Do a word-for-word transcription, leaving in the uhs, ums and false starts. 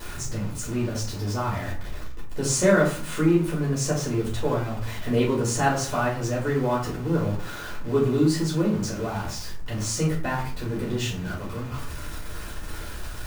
instincts lead us to desire. The seraph, freed from the necessity of toil and able to satisfy his every want at will, would lose his wings at last and sink back to the condition of a bird.